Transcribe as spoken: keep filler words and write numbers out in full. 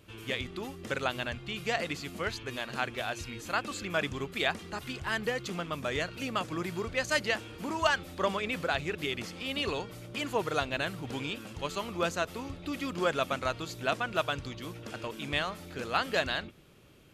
yaitu berlangganan tiga edisi First dengan harga asli seratus lima ribu rupiah, tapi Anda cuma membayar lima puluh ribu rupiah saja. Buruan, promo ini berakhir di edisi ini loh. Info berlangganan hubungi nol dua satu tujuh dua delapan nol nol delapan delapan tujuh atau email ke langganan